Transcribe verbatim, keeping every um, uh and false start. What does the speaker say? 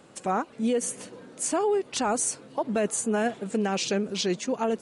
jest cały czas obecne w naszym życiu, ale